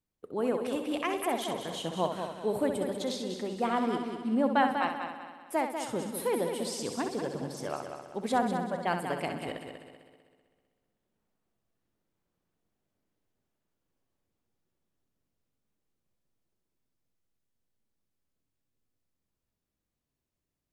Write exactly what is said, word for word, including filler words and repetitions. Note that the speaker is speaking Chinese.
我有 K P I 在手的时候，我会觉得这是一个压力，你没有办法再纯粹的去喜欢这个东西了。我不知道你有没有这样子的感觉。